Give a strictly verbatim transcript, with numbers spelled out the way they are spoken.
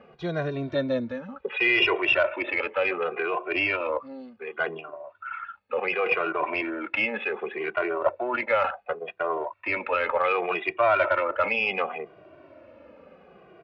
funciones del intendente, ¿no? Sí, yo fui ya fui secretario durante dos periodos, mm. del año dos mil ocho al dos mil quince, fui secretario de Obras Públicas, también he estado tiempo en el corredor municipal a cargo de caminos, y